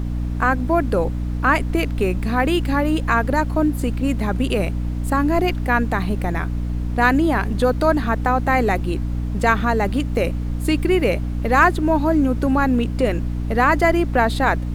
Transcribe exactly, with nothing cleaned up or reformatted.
ᱟᱠᱵᱚᱨ ᱫᱚ ᱟᱡᱛᱮᱫ ᱜᱮ ᱜᱷᱟᱹᱲᱤ ᱜᱷᱟᱹᱲᱤ ᱟᱜᱽᱨᱟ ᱠᱷᱚᱱ ᱥᱤᱠᱨᱤ ᱫᱷᱟᱹᱵᱤᱡ ᱮ ᱥᱟᱸᱜᱷᱟᱨᱮᱫ ᱠᱟᱱ ᱛᱟᱦᱮᱸ ᱠᱟᱱᱟ ᱨᱟᱹᱱᱤᱭᱟᱜ ᱡᱚᱛᱚᱱ ᱦᱟᱛᱟᱣ ᱛᱟᱭ ᱞᱟᱹᱜᱤᱫ, ᱡᱟᱦᱟᱸ ᱞᱟᱹᱜᱤᱫ ᱛᱮ ᱥᱤᱠᱨᱤ ᱨᱮ ᱨᱟᱡᱽᱢᱚᱦᱚᱞ ᱧᱩᱛᱩᱢᱟᱱ ᱢᱤᱫᱴᱟᱝ ᱨᱟᱡᱽᱟᱹᱨᱤ ᱯᱨᱟᱥᱟᱫᱽ